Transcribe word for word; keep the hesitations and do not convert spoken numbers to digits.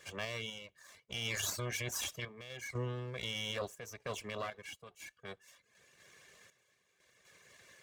né? e, e Jesus existiu mesmo e ele fez aqueles milagres todos que